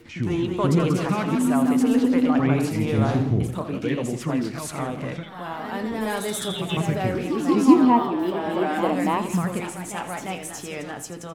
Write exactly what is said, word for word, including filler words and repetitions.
Sure. The body attacking itself is a little bit like motor neurone. It's probably the easiest way to describe it. Wow, and now this topic is very... Do you have unique things that mass market sat right next to you, and that's your daughter?